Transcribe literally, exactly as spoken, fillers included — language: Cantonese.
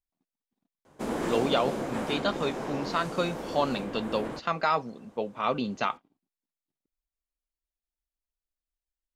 老友唔記得去半山區漢寧頓道參加緩步跑練習。